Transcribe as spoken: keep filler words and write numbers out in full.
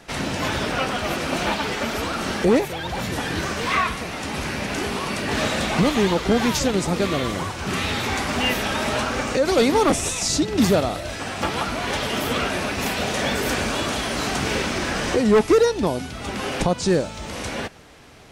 え？なんで今攻撃したのに叫んだのよ。え、だから今の審議じゃない。え、避けれんの？立ち。